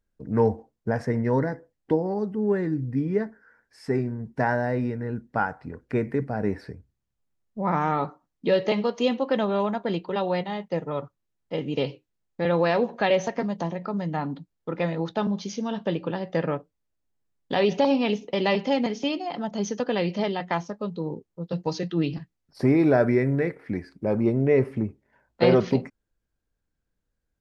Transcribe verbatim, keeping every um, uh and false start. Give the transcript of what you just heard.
No, la señora todo el día sentada ahí en el patio. ¿Qué te parece? Wow. Yo tengo tiempo que no veo una película buena de terror, te diré. Pero voy a buscar esa que me estás recomendando, porque me gustan muchísimo las películas de terror. ¿La viste en el, eh, la viste en el cine? Me estás diciendo que la viste en la casa con tu, con tu esposo y tu hija. Sí, la vi en Netflix, la vi en Netflix. Pero tú, Netflix.